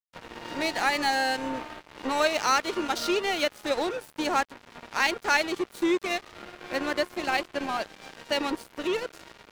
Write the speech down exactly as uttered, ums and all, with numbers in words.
mit einer neuartigen Maschine, jetzt für uns, die hat einteilige Züge, wenn man das vielleicht einmal demonstriert.